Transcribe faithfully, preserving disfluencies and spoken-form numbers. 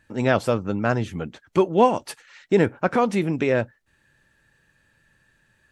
something else other than management. But what? You know, I can't even be a